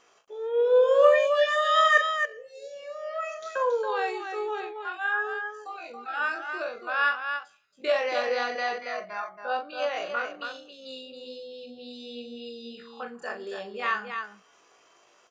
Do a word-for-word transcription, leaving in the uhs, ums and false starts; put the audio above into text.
อุ้ยยอดสวยสวยมากสวยมากสวยมากเดี๋ยวเดี๋ยวเดี๋ยวเดี๋ยวเดี๋ยวเดี๋ยวก็มีอะไรบ้างมีมีมีมีคนจัดเลี้ยงยัง